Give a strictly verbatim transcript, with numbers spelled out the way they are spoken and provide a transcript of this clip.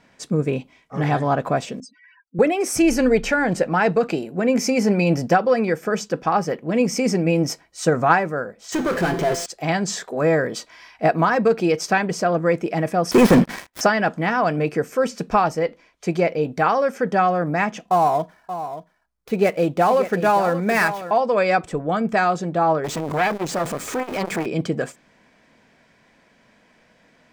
this movie, and okay. I have a lot of questions. Winning season returns at MyBookie. Winning season means doubling your first deposit. Winning season means Survivor, Super Contests, and Squares. At MyBookie, it's time to celebrate the N F L season. Sign up now and make your first deposit to get a dollar-for-dollar match all, all, to get a dollar-for-dollar match dollar. all the way up to one thousand dollars and grab yourself a free entry into the